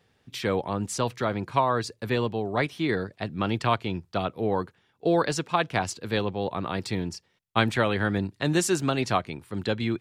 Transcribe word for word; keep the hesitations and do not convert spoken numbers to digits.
show on self-driving cars, available right here at money talking dot org or as a podcast available on iTunes. I'm Charlie Herman, and this is Money Talking from W